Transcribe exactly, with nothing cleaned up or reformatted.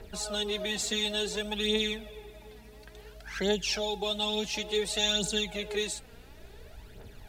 на небесі і на землі, щоб научите всі язики крестити.